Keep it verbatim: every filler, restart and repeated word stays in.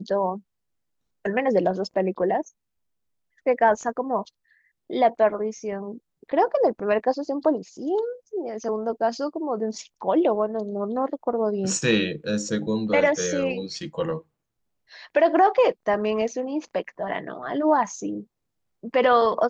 yo, al menos de las dos películas, es que causa como la perdición. Creo que en el primer caso es de un policía, y en el segundo caso como de un psicólogo, no, no, no recuerdo bien. Sí, el segundo es Pero de sí, un psicólogo. pero creo que también es una inspectora, ¿no? Algo así. Pero, o